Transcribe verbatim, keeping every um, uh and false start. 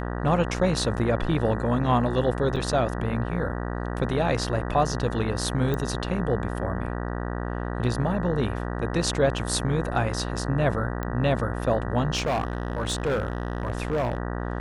not a trace of the upheaval going on a little further south being here, for the ice lay positively as smooth as a table before me. It is my belief that this stretch of smooth ice has never, never felt one shock or stir or throw